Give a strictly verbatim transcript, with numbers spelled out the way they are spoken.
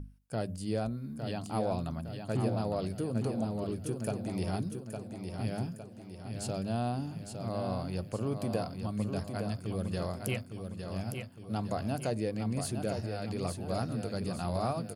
kajian, kajian yang awal namanya. Yang kajian awal, awal itu untuk mengerucutkan pilihan, pilihan ya. ya. Misalnya, misalnya uh, ya perlu uh, tidak ya memindahkannya keluar Jawa. Ya. Keluar Jawa. Ya. Ya. Nampaknya kajian ini sudah dilakukan untuk kajian awal.